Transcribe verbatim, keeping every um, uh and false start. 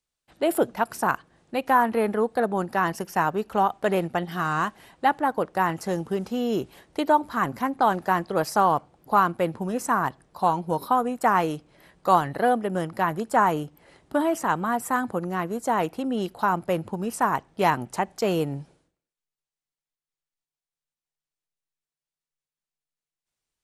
ได้ฝึกทักษะในการเรียนรู้กระบวนการศึกษาวิเคราะห์ประเด็นปัญหาและปรากฏการณ์เชิงพื้นที่ที่ต้องผ่านขั้นตอนการตรวจสอบความเป็นภูมิศาสตร์ของหัวข้อวิจัยก่อนเริ่มดำเนินการวิจัยเพื่อให้สามารถสร้างผลงานวิจัยที่มีความเป็นภูมิศาสตร์อย่างชัดเจน